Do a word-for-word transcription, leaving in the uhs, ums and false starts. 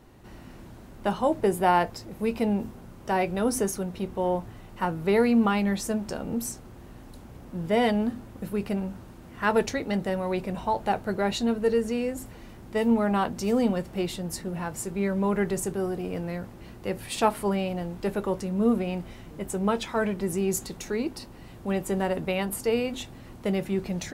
The hope is that if we can diagnose this when people have very minor symptoms, then if we can have a treatment then where we can halt that progression of the disease, then we're not dealing with patients who have severe motor disability and they're, they have shuffling and difficulty moving. It's a much harder disease to treat when it's in that advanced stage than if you can treat